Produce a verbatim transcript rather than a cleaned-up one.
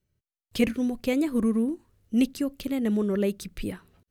Kĩrurumo kĩa Nyahururu nĩkĩo kĩnene mũno Laikipia.